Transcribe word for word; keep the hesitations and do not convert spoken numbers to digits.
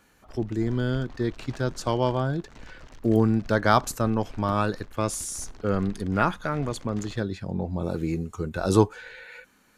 Probleme der Kita Zauberwald. Und da gab's dann noch mal etwas, ähm, im Nachgang, was man sicherlich auch noch mal erwähnen könnte. Also